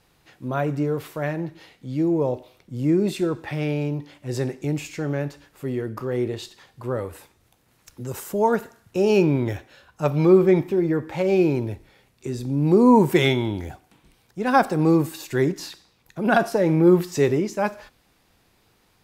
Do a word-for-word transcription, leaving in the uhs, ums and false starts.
My dear friend, you will use your pain as an instrument for your greatest growth. The fourth ing of moving through your pain is moving. You don't have to move streets. I'm not saying move cities. That's,